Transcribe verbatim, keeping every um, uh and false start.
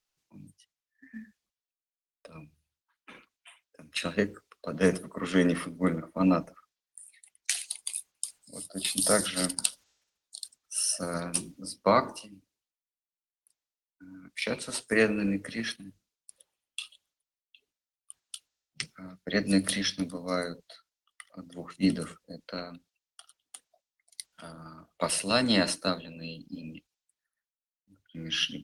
Помните? Там, там человек попадает в окружение футбольных фанатов. Вот точно так же с, с бхакти, общаться с преданными Кришны. Преданные Кришны бывают двух видов. Это послания, оставленные ими. Например, Шри